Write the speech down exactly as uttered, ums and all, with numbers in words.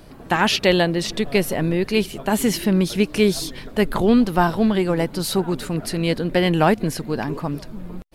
Darstellern des Stückes ermöglicht. Das ist für mich wirklich der Grund, warum Rigoletto so gut funktioniert und bei den Leuten so gut ankommt.